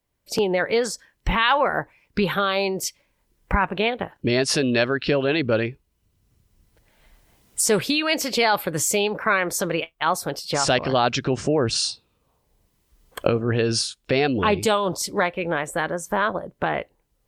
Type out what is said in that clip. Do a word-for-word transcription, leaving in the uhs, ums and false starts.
There is power behind propaganda. Manson never killed anybody. So he went to jail for the same crime somebody else went to jail for. Psychological force over his family. I don't recognize that as valid, but